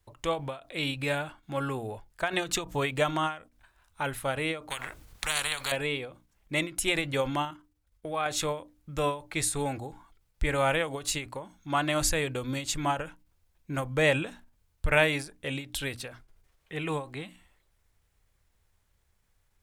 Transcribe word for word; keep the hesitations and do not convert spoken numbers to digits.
Oktoba e higa moluwo. Kane ochopo higa mar aluf ariyo kod prariyo gariyo, ne nitiere joma wacho dho Kisungu piero ariyo gochiko mane oseyudo mich mar Nobel Prize e Literature. Iluwogi